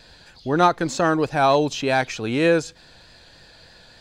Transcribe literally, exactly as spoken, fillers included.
We're not concerned with how old she actually is.